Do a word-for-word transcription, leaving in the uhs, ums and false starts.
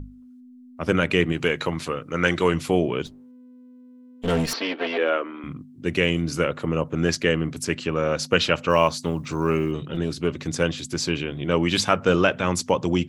I think that gave me a bit of comfort. And then going forward, you know, you see the um, the games that are coming up in this game in particular, especially after Arsenal drew, and it was a bit of a contentious decision. You know, we just had the letdown spot the week